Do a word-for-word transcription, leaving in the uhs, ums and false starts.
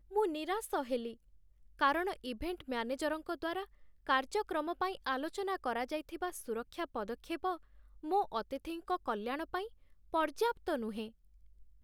ମୁଁ ନିରାଶ ହେଲି, କାରଣ ଇଭେଣ୍ଟ ମ୍ୟାନେଜରଙ୍କ ଦ୍ୱାରା କାର୍ଯ୍ୟକ୍ରମ ପାଇଁ ଆଲୋଚନା କରାଯାଇଥିବା ସୁରକ୍ଷା ପଦକ୍ଷେପ ମୋ ଅତିଥିଙ୍କ କଲ୍ୟାଣ ପାଇଁ ପର୍ଯ୍ୟାପ୍ତ ନୁହେଁ।